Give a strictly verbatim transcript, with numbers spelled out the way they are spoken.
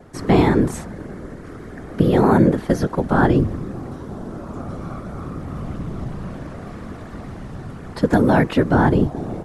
spans beyond the physical body to the larger body.